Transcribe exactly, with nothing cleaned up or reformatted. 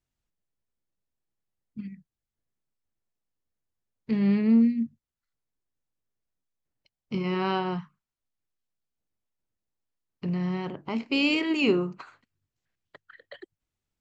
Hmm. Hmm, ya, benar. I feel you.